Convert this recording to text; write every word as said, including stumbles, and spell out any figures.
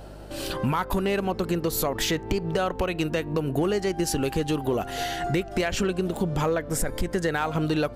মাখনের মতো কিন্তু সফট। সে টিপ দেওয়ার পরে কিন্তু একদম গলে যাইতেছিল খেজুরগুলা, দেখতে আসলে কিন্তু খুব ভালো লাগতেছে। আর খেতে যায় না আলহামদুলিল্লাহ